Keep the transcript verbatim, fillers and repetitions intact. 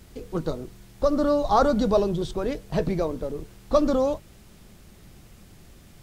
ఉంటారు. కొందరు ఆరోగ్య బలం చూసుకొని హ్యాపీగా ఉంటారు. కొందరు